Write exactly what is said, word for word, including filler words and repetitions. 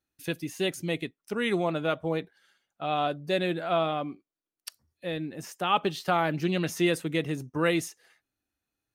fifty-six, make it three to one at that point. Uh, then it, um, in stoppage time, Junior Macias would get his brace